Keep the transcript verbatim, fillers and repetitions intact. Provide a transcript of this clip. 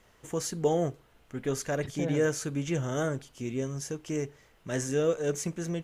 fosse bom, porque os caras queriam subir de rank, queriam não sei o que. Mas eu, eu simplesmente